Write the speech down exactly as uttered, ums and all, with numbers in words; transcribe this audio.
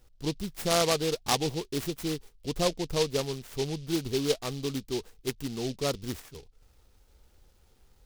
প্রতীচ্ছায়াবাদের আবহ এসেছে কোথাও কোথাও যেমন সমুদ্রের ঢেউয়ে আন্দোলিত একটি নৌকার দৃশ্য।